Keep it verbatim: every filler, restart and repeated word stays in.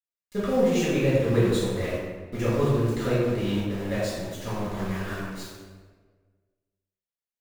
So gold you should be left to witness all day, with your husband's tightly and investments drawn upon your hands.